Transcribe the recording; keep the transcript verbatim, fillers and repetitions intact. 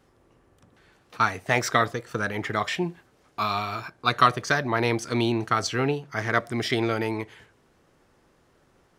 Hi, thanks Karthik for that introduction. Uh, like Karthik said, my name's Amin Kazruni. I head up the machine learning